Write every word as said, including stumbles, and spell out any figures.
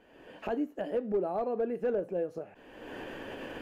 حديث أحب العرب لثلاث لا يصح.